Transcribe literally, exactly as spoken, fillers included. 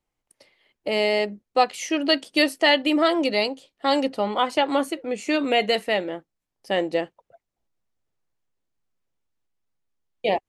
Ee, bak şuradaki gösterdiğim hangi renk? Hangi ton? Ahşap masif mi şu M D F mi? Sence? Ya.